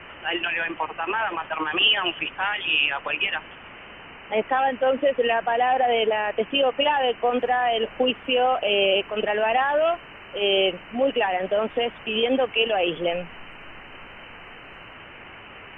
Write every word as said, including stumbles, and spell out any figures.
A él no le va a importar nada matarme a mí, a un fiscal y a cualquiera. Estaba entonces la palabra de la testigo clave contra el juicio eh, contra Alvarado, eh, muy clara, entonces pidiendo que lo aíslen.